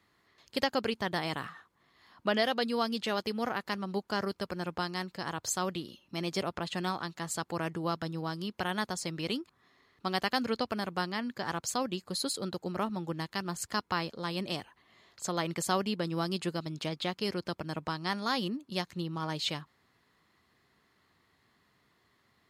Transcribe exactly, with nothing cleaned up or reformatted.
Kita ke berita daerah. Bandara Banyuwangi, Jawa Timur akan membuka rute penerbangan ke Arab Saudi. Manajer Operasional Angkasa Pura dua Banyuwangi, Pranata Sembiring, mengatakan rute penerbangan ke Arab Saudi khusus untuk umroh menggunakan maskapai Lion Air. Selain ke Saudi, Banyuwangi juga menjajaki rute penerbangan lain, yakni Malaysia.